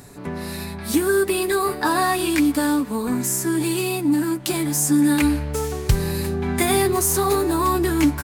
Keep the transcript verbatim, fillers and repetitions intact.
指の間をすり抜ける砂、でもその抜く